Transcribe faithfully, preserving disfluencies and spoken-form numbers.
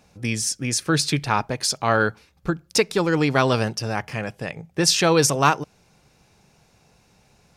These these first two topics are particularly relevant to that kind of thing. This show is a lot